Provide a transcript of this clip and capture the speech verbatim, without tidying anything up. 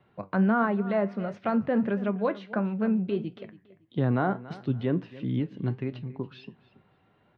Она является у нас фронтенд-разработчиком в эмбедике. И она студент ФИИТ на третьем курсе.